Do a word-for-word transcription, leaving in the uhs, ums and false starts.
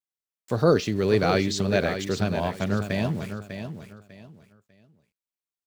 For her, she really values some of that extra time off and her family.